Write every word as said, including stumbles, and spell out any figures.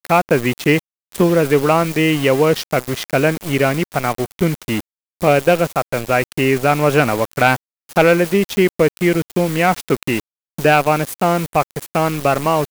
ښکاره ځي چې څو ورځې وړاندې یوه شپږویشت کلن ایراني پناه غوښتونکي په دغه ساتنځای کې ځان وژنه وکړه. سره له دې چې په تېرو څو میاشتو کې د افغانستان، پاکستان، برما او